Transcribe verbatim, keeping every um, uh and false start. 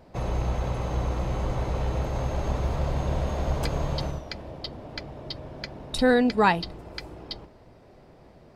Turned right.